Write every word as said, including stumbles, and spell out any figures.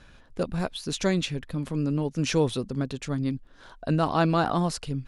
that perhaps the stranger had come from the northern shores of the Mediterranean, and that I might ask him